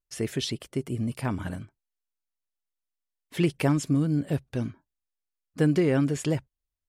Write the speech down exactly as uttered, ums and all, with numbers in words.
sig försiktigt in i kammaren. Flickans mun öppen, den döendes läpp